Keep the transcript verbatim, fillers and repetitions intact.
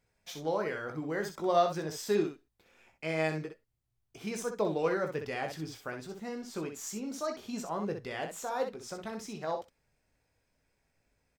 lawyer who wears gloves and a suit, and he's like the lawyer of the dad who's friends with him, so it seems like he's on the dad's side, but sometimes he helped